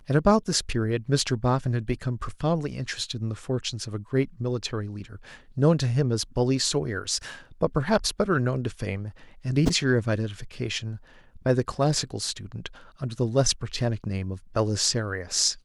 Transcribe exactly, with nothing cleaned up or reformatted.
At about this period, Mister Boffin had become profoundly interested in the fortunes of a great military leader, known to him as Bully Sawyers, but perhaps better known to fame, and easier of identification, by the classical student under the less Britannic name of Belisarius.